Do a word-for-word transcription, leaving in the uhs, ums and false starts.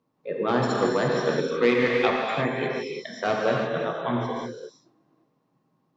It lies to the west of the crater Alpetrakis and southwest of Alphonsus.